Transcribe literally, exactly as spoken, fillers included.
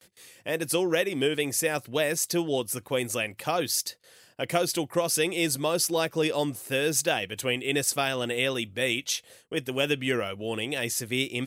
And it's already moving southwest towards the Queensland coast. A coastal crossing is most likely on Thursday between Innisfail and Airlie Beach, with the Weather Bureau warning a severe impact